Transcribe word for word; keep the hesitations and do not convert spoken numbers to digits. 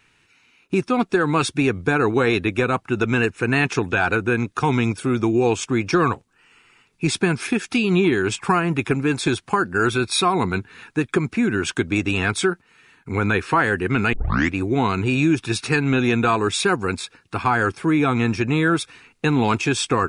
He thought there must be a better way to get up-to-the-minute financial data than combing through the Wall Street Journal. He spent fifteen years trying to convince his partners at Salomon that computers could be the answer. When they fired him in nineteen eighty-one, he used his ten million dollars severance to hire three young engineers and launch his startup.